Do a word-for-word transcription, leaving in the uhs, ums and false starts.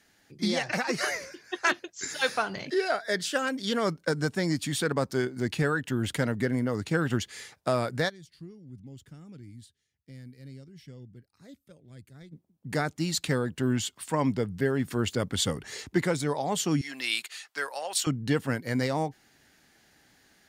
Yeah. yeah. It's so funny. Yeah. And Sean, you know, the thing that you said about the, the characters, kind of getting to know the characters, uh, that is true with most comedies and any other show, but I felt like I got these characters from the very first episode because they're also unique, they're also different, and they all